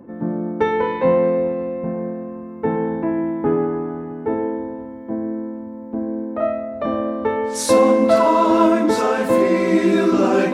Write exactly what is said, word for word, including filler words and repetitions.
Sometimes I feel like